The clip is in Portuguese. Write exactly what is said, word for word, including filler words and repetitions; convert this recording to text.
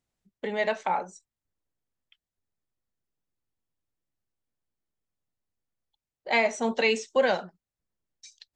primeira fase. É, são três por ano.